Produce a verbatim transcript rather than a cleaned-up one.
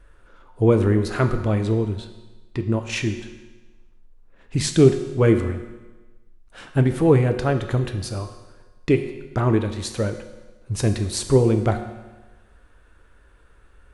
or whether he was hampered by his orders, did not shoot. He stood wavering, and before he had time to come to himself, Dick bounded at his throat and sent him sprawling back